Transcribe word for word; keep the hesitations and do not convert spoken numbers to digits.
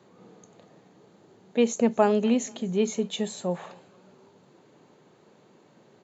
песня по английски десять часов